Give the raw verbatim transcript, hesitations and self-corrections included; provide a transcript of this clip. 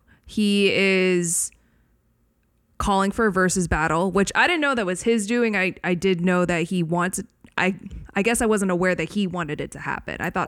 He is calling for a versus battle, which I didn't know that was his doing. I, I did know that he wants I I guess I wasn't aware that he wanted it to happen. I thought